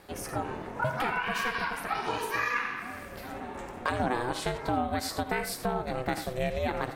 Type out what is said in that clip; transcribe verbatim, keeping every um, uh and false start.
Perché ho scelto questa proposta? Allora, ho scelto questo testo, che è un testo di Elia Martini.